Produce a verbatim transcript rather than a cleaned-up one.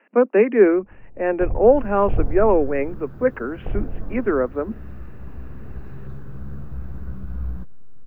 But they do, and an old house of yellow-winged, the flicker, suits either of them.